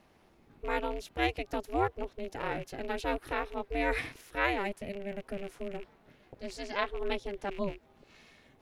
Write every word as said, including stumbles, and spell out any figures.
Maar dan spreek ik dat woord nog niet uit. En daar zou ik graag wat meer vrijheid in willen kunnen voelen. Dus het is eigenlijk nog een beetje een taboe.